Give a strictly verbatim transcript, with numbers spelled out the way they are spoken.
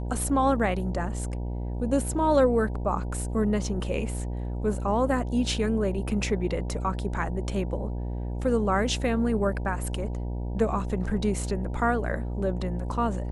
A small writing desk, with a smaller work box or knitting case, was all that each young lady contributed to occupy the table, for the large family work basket, though often produced in the parlor, lived in the closet.